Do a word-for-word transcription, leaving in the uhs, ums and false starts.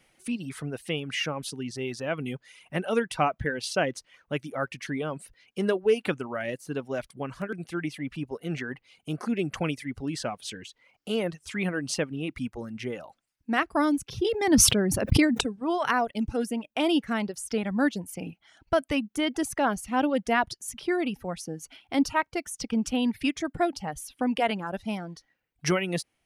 graffiti from the famed Champs-Élysées Avenue and other top Paris sites like the Arc de Triomphe in the wake of the riots that have left one hundred thirty-three people injured, including twenty-three police officers, and three hundred seventy-eight people in jail. Macron's key ministers appeared to rule out imposing any kind of state emergency, but they did discuss how to adapt security forces and tactics to contain future protests from getting out of hand. Joining us